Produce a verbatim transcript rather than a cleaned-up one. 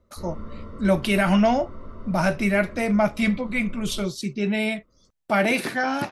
lo quieras o no, vas a tirarte más tiempo que incluso si tienes pareja